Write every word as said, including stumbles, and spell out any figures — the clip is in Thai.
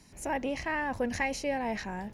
สวัสดีค่ะคนไข้ชื่ออะไรคะ